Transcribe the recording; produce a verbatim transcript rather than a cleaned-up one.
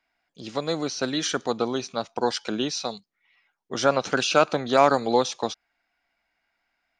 Й вони веселіше подались навпрошки лісом. Уже над Хрещатим яром Лосько